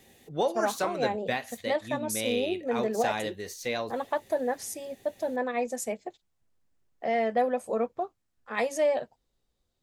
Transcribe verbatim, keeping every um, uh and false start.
What were some بصراحة of the يعني في bets خلال that you خمس made سنين من outside of دلوقتي this sales? أنا حاطة لنفسي خطة إن أنا عايزة أسافر آه، دولة في أوروبا. عايزة